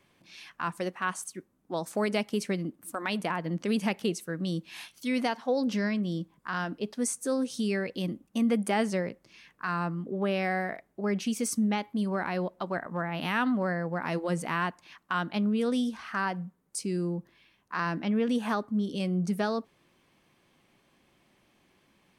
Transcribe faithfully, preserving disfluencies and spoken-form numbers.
uh, for the past, th- well, four decades for, for my dad and three decades for me. Through that whole journey, um, it was still here in, in the desert, um, where where Jesus met me where I where where I am, where where I was at, um, and really had to, um, and really helped me in developing